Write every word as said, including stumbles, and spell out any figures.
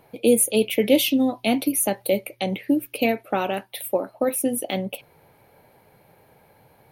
It is a traditional antiseptic and hoof care product for horses and cats.